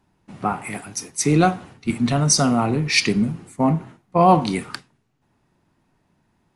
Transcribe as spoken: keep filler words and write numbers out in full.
war er als Erzähler die internationale Stimme von Borgia.